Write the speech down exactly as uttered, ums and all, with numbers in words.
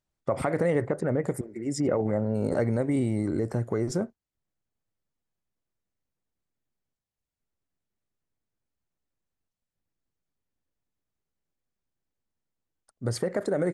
طب حاجه تانية غير كابتن امريكا في الانجليزي او يعني اجنبي لقيتها كويسه؟ بس فيها كابتن امريكا